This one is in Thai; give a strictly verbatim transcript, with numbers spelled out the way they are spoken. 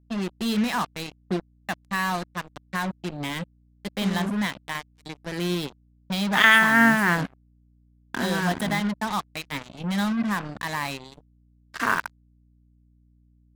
ปีไม่ออกไปคุกกับข้าวทำกับข้าวกินนะจะเป็นลักษณะการ delivery ให้แบบทำเออเขาจะได้ไม่ต้องออกไปไหนไม่ต้องทำอะไรค่ะ